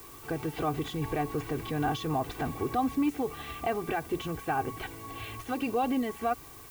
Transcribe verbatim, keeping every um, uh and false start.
katastrofičnih pretpostavki o našem opstanku. U tom smislu, evo praktičnog saveta. Svake godine svako